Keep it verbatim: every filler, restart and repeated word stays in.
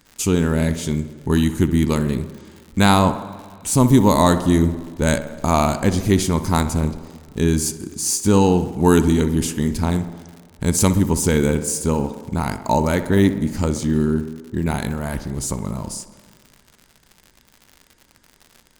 interaction where you could be learning. Now, some people argue that uh, educational content is still worthy of your screen time, and some people say that it's still not all that great because you're you're not interacting with someone else.